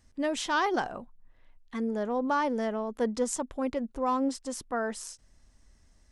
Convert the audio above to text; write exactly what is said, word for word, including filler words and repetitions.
no Shiloh, and little by little the disappointed throngs disperse.